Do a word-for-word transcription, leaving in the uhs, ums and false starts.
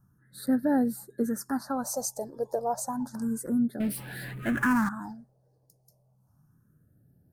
Chavez is a special assistant with the Los Angeles Angels of Anaheim.